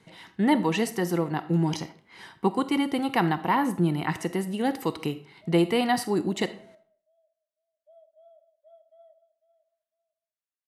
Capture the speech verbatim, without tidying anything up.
Nebo že jste zrovna u moře. Pokud jedete někam na prázdniny a chcete sdílet fotky, dejte je na svůj účet